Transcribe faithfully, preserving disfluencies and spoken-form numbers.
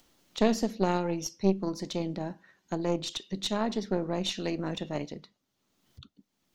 Joseph Lowery's People's Agenda alleged the charges were racially motivated.